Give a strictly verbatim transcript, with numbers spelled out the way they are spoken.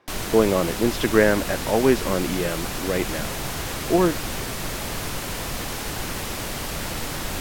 going on at Instagram at alwaysonem right now. Or